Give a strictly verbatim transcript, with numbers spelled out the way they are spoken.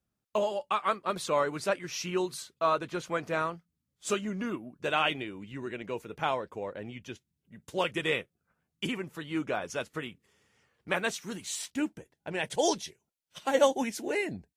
Oh, I- I'm I'm sorry. Was that your shields uh, that just went down? So you knew that I knew you were going to go for the power core, and you just you plugged it in. Even for you guys, that's pretty... Man, that's really stupid. I mean, I told you. I always win.